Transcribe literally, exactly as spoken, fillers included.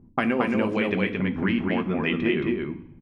I know I know a way to make them read more than they do.